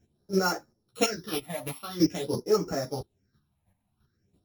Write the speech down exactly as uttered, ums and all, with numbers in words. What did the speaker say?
not characters have the same type of impact on